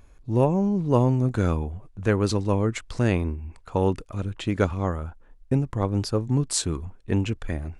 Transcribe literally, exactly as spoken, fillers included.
Long, long ago, there was a large plain called Arachigahara in the province of Mutsu in Japan.